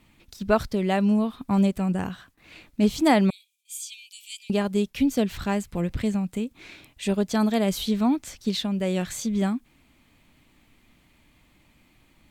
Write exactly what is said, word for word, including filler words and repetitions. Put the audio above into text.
qui porte l'amour en étendard. Mais finalement, si on devait ne garder qu'une seule phrase pour le présenter, je retiendrai la suivante, qu'il chante d'ailleurs si bien.